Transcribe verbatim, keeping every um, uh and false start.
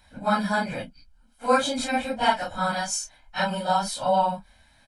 one hundred. Fortune turned her back upon us, and we lost all.